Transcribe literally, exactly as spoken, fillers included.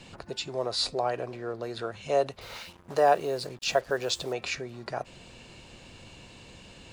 that you want to slide under your laser head. That is a checker just to make sure you got